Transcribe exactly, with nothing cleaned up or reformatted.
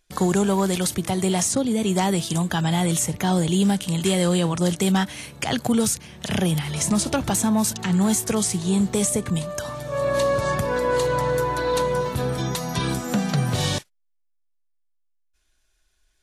Urólogo del Hospital de la Solidaridad de Girón Camaná del Cercado de Lima, quien el día de hoy abordó el tema cálculos renales. Nosotros pasamos a nuestro siguiente segmento.